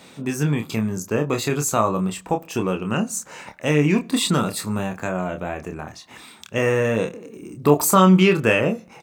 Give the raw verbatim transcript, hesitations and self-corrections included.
Bizim ülkemizde başarı sağlamış popçularımız e, yurt dışına açılmaya karar verdiler. E, doksan birde